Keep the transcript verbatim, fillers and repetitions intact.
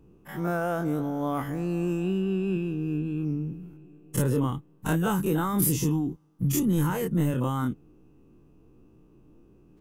तर्जुमा, अल्लाह के नाम से शुरू जो निहायत मेहरबान